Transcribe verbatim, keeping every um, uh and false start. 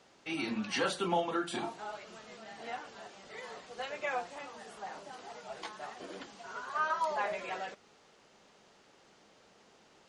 In just a moment or two. Yeah. Well, there we go. Okay.